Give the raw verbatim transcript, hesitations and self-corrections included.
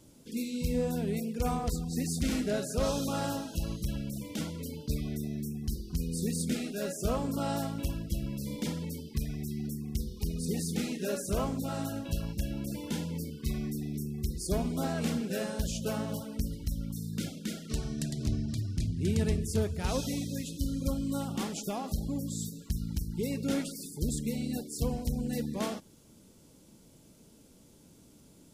Hier in Gras ist wieder Sommer, es ist wieder Sommer, es ist wieder Sommer, Sommer in der Stadt. Hier in Zirkau geh durch den Brunner am Stachbus, geh durch die Fußgängerzone,